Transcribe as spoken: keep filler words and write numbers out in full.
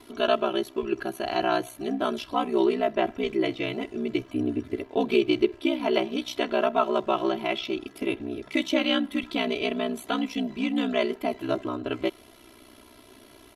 Qarabağ Respublikası ərazisinin danışıqlar yolu ilə bərpa ediləcəyinə ümid etdiyini bildirib. O qeyd edib ki, hələ heç də Qarabağla bağlı hər şey itirilməyib. Köçəryan Türkiyəni Ermənistan üçün bir nömrəli təhdid adlandırıb.